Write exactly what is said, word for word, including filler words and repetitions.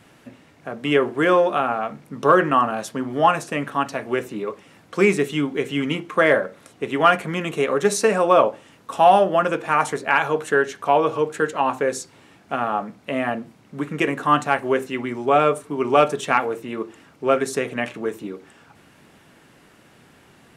uh, be a real uh, burden on us. We want to stay in contact with you. Please, if you if you need prayer, if you want to communicate or just say hello, call one of the pastors at Hope Church, call the Hope Church office, um, and we can get in contact with you. We love, we would love to chat with you, love to stay connected with you.